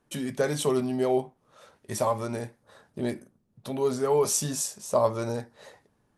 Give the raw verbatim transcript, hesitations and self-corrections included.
Tu es allé sur le numéro et ça revenait. Et mais ton doigt zéro, six, ça revenait.